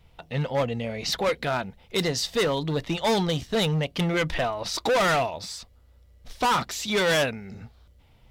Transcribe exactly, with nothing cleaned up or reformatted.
An ordinary squirt gun. It is filled with the only thing that can repel squirrels. Fox urine.